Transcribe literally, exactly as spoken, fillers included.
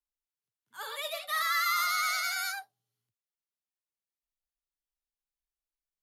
おめでとう！